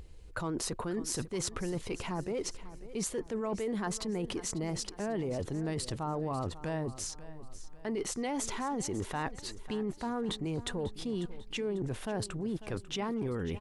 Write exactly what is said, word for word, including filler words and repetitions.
Consequence of this prolific habit is that the robin has to make its nest earlier than most of our wild birds. And its nest has, in fact, been found near Torquay during the first week of January.